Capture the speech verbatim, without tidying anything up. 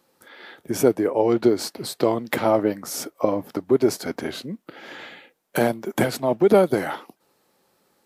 These are the oldest stone carvings of the Buddhist tradition, and there's no Buddha there.